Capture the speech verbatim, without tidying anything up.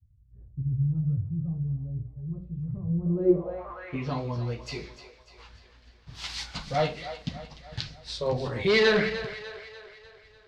Because remember, he's on one leg. As much as you're on one leg, he's on one leg too. Right? So we're here.